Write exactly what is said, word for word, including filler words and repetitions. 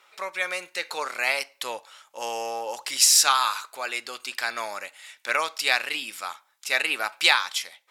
propriamente corretto o, o chissà quale doti canore, però ti arriva, ti arriva, piace.